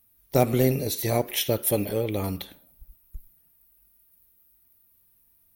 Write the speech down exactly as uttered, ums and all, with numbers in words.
Dublin ist die Hauptstadt von Irland.